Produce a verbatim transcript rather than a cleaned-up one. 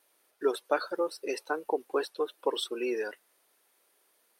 Los pájaros están compuestos por su líder.